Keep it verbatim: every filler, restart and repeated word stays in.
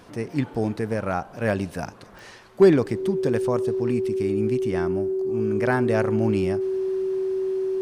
il ponte verrà realizzato. Quello che tutte le forze politiche invitiamo, con grande armonia,